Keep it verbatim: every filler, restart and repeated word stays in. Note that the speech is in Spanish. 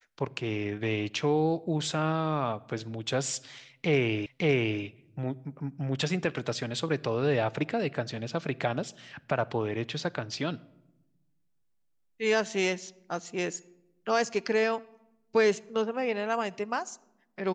porque de hecho usa pues muchas, eh, mu- muchas interpretaciones, sobre todo de África, de canciones africanas, para poder hecho esa canción. Sí, así es, así es. No, es que creo, pues no se me viene a la mente más, pero